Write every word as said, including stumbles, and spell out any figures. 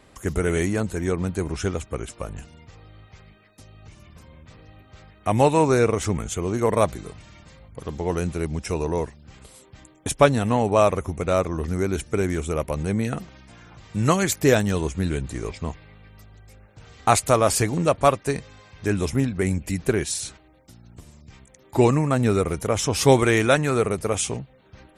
que preveía anteriormente Bruselas para España. A modo de resumen, se lo digo rápido, para que tampoco le entre mucho dolor. España no va a recuperar los niveles previos de la pandemia, no este año dos mil veintidós, no. Hasta la segunda parte del dos mil veintitrés, con un año de retraso sobre el año de retraso